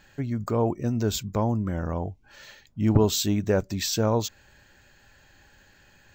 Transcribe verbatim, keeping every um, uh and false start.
you go in this bone marrow, you will see that the cells